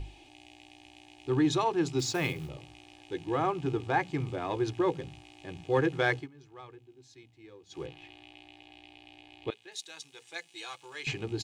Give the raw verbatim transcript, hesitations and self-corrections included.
The result is the same, though. The ground to the vacuum valve is broken, and ported vacuum is routed to the C T O switch. But this doesn't affect the operation of the